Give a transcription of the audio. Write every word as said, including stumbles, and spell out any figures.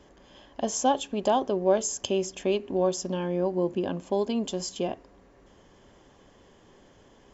As such, we doubt the worst-case trade war scenario will be unfolding just yet.